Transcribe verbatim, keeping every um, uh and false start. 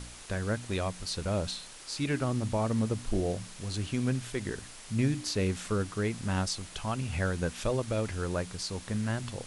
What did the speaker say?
Directly opposite us, seated on the bottom of the pool, was a human figure, nude save for a great mass of tawny hair that fell about her like a silken mantle.